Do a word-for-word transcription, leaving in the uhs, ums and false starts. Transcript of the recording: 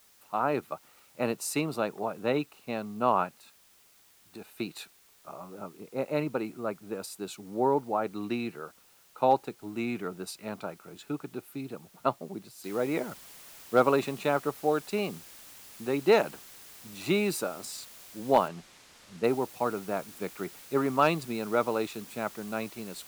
five, and it seems like what they cannot defeat uh, anybody like this, this worldwide leader, cultic leader, this Antichrist. Who could defeat him? Well, we just see right here. Revelation chapter fourteen. They did. Jesus won. They were part of that victory. It reminds me in Revelation chapter nineteen as